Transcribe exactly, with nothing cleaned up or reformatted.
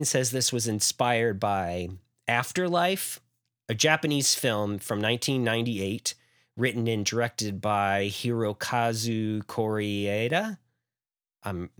says this was inspired by Afterlife, a Japanese film from nineteen ninety-eight, written and directed by Hirokazu Koreeda. I'm